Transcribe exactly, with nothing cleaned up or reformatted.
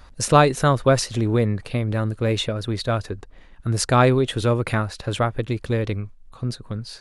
A slight southwesterly wind came down the glacier as we started, and the sky, which was overcast, has rapidly cleared in consequence.